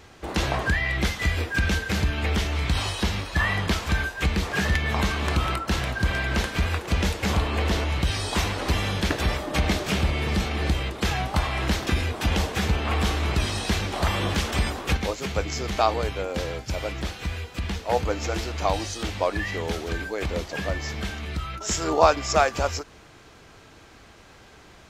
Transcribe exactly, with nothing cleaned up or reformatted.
我是本次大会的裁判长，我本身是桃园市保龄球委员会的总干事。示范赛它是